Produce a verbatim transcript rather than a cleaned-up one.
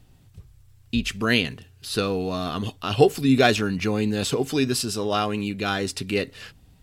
each brand. So uh, I'm, hopefully you guys are enjoying this. Hopefully this is allowing you guys to get